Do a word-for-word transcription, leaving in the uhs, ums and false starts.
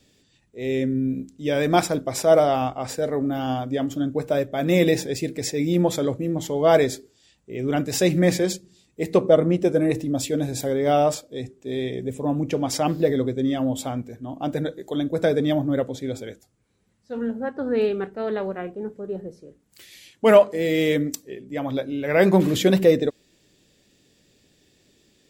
Eh, y además al pasar a, a hacer una, digamos, una encuesta de paneles, es decir, que seguimos a los mismos hogares eh, durante seis meses, esto permite tener estimaciones desagregadas este, de forma mucho más amplia que lo que teníamos antes, ¿no? Antes, con la encuesta que teníamos, no era posible hacer esto. Sobre los datos de mercado laboral, ¿qué nos podrías decir? Bueno, eh, digamos, la, la gran conclusión es que hay heterogeneidad